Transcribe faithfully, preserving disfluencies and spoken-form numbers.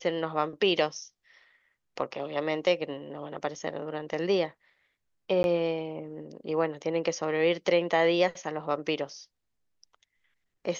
ser unos vampiros, porque obviamente que no van a aparecer durante el día. Eh, y bueno, tienen que sobrevivir treinta días a los vampiros. Es